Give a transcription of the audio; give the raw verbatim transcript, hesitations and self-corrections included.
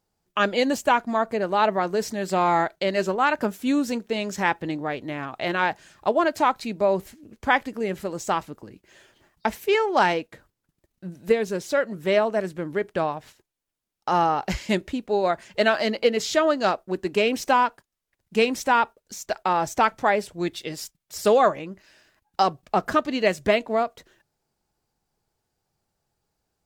I'm in the stock market. A lot of our listeners are, and there's a lot of confusing things happening right now. And I, I want to talk to you both practically and philosophically. I feel like there's a certain veil that has been ripped off, uh, and people are, and, and and it's showing up with the GameStop, GameStop st- uh, stock price, which is soaring, a, a company that's bankrupt.